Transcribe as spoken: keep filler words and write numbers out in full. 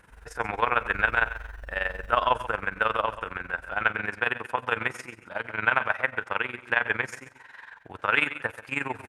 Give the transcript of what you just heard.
بس مجرد ان انا آه، ده افضل من ده وده افضل من ده. فانا بالنسبه لي بفضل ميسي لاجل ان انا بحب طريقه لعب ميسي وطريقه تفكيره